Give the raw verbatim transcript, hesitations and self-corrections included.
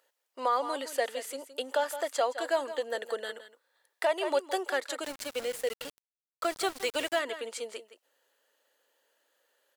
మామూలు సర్వీసింగ్ ఇంకాస్త చౌకగా ఉంటుందనుకున్నాను, కానీ మొత్తం ఖర్చు గురించి వినేసరికి కొంచెం దిగులుగా అనిపించింది.